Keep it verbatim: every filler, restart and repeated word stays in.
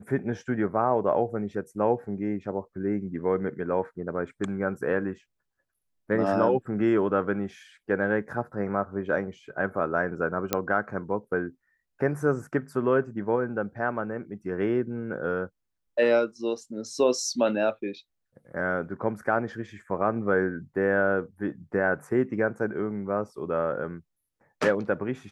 Fitnessstudio war oder auch wenn ich jetzt laufen gehe, ich habe auch Kollegen, die wollen mit mir laufen gehen, aber ich bin ganz ehrlich, wenn ich Nein. laufen gehe oder wenn ich generell Krafttraining mache, will ich eigentlich einfach allein sein. Habe ich auch gar keinen Bock, weil kennst du das? Es gibt so Leute, die wollen dann permanent mit dir reden. Äh, Ey, also, so ist, so ist mal nervig. äh, du kommst gar nicht richtig voran, weil der, wi- der erzählt die ganze Zeit irgendwas oder ähm, der unterbricht dich